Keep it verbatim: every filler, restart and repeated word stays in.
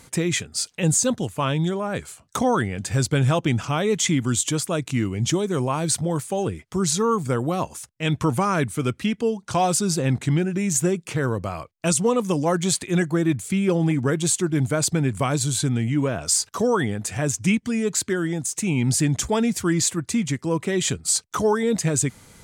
and simplifying your life. Corient has been helping high achievers just like you enjoy their lives more fully, preserve their wealth, and provide for the people, causes, and communities they care about. As one of the largest integrated fee-only registered investment advisors in the U S, Corient has deeply experienced teams in twenty-three strategic locations. Corient has